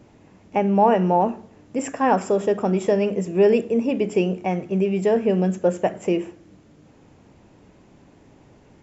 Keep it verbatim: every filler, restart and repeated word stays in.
and more and more this kind of social conditioning is really inhibiting an individual human's perspective